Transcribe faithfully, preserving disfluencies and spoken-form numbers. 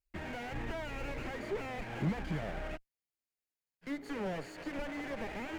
マキラいつも隙間にいれば